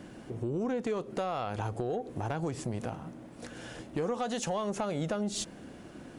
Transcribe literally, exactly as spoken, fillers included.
오래되었다라고 말하고 있습니다. 여러 가지 정황상 이 당시